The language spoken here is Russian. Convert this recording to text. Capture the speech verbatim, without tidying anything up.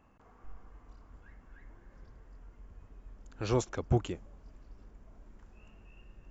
жестко пуки